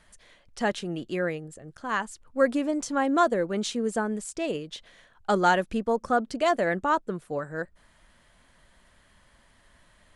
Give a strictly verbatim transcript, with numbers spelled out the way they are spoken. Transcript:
touching the earrings and clasp, were given to my mother when she was on the stage. A lot of people clubbed together and bought them for her.